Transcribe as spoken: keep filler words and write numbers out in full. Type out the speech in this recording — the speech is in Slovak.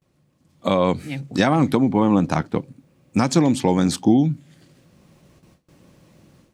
Uh, ja vám k tomu poviem len takto. Na celom Slovensku